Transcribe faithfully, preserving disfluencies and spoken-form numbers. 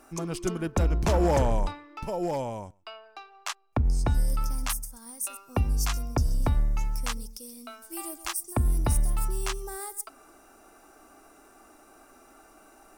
In meiner Stimme lebt deine Power. Power. Schnee glänzt weiß und ich bin die Königin. Wie du bist, nein, das darf niemals